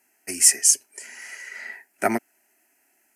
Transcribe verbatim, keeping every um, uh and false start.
países. Damos